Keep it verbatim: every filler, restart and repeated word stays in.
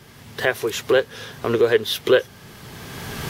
halfway split. I'm going to go ahead and split